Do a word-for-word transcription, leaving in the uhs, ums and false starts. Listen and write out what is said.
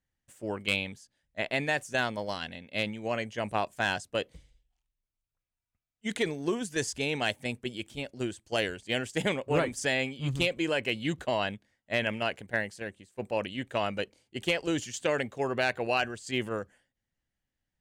four games, and that's down the line, and, and you want to jump out fast. But you can lose this game, I think, but you can't lose players. Do you understand what right. I'm saying? You mm-hmm. can't be like a UConn, and I'm not comparing Syracuse football to UConn, but you can't lose your starting quarterback, a wide receiver,